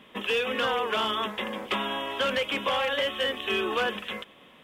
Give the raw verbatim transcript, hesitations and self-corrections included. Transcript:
do no wrong. So Nicky boy, listen to us.